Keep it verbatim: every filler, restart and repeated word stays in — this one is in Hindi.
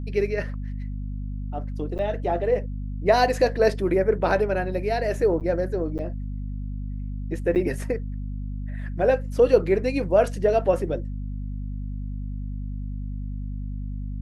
गिर गया। आप सोच रहे हैं यार क्या करे यार, इसका क्लच टूट गया, फिर बहाने बनाने लगे यार ऐसे हो गया वैसे हो गया, इस तरीके से। मतलब सोचो गिरने की वर्स्ट जगह पॉसिबल।